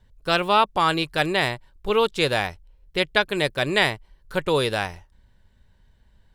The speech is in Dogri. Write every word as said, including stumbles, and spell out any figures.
करवा पानी कन्नै भरोचे दा ऐ ते ढक्कनै कन्नै खटोए दा ऐ।